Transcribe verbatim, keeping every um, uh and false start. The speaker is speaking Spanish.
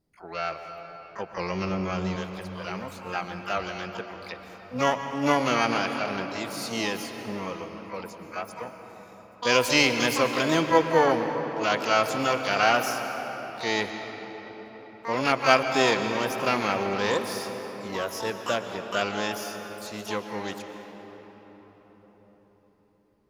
jugar, o por lo menos no al nivel que esperamos, lamentablemente, porque no, no me van a dejar mentir, sí es uno de los mejores en pasto. Pero sí, me sorprendió un poco la declaración de Alcaraz, que por una parte muestra madurez y acepta que tal vez sí Djokovic